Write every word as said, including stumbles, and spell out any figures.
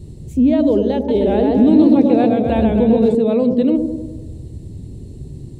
lateral, no nos va a quedar tan cómodo ese balón. Tenemos